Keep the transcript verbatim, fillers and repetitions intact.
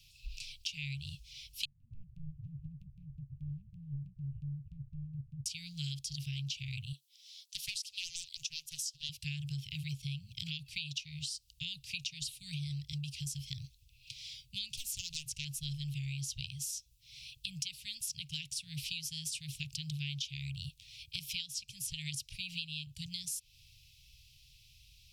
Charity. Your love to divine charity. The first commandment enjoins us to love God above everything and all creatures, all creatures for Him and because of Him. One can sin against God's love in various ways. Indifference neglects or refuses to reflect on divine charity. It fails to consider its prevenient goodness